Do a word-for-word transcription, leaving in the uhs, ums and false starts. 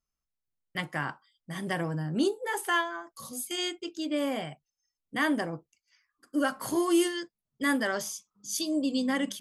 なんか、なんだろうな、みんなさ、個性的で、なんだろう、うわ、こういう、なんだろう、し心理になる